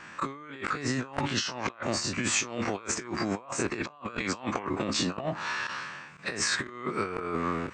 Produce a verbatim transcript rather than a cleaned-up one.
que les présidents qui changent la constitution pour rester au pouvoir, c'était pas un bon exemple pour le continent. Est-ce que euh,